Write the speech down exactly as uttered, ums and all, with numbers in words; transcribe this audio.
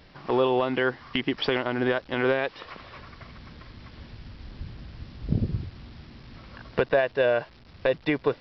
a little under, a few feet per second under that. Under that. But that uh, that duplicate.